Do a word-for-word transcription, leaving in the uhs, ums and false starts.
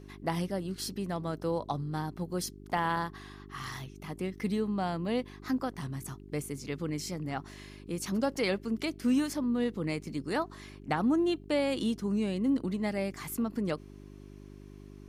나이가 육십이 넘어도 엄마 보고 싶다. 아, 다들 그리운 마음을 한껏 담아서 메시지를 보내주셨네요. 이 정답자 열 분께 두유 선물 보내드리고요. 나뭇잎의 이 동요에는 우리나라의 가슴 아픈 역